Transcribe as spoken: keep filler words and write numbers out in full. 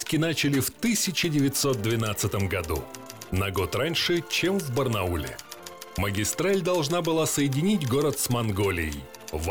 начали в тысяча девятьсот двенадцатом году, на год раньше, чем в Барнауле. Магистраль должна была соединить город с Монголией.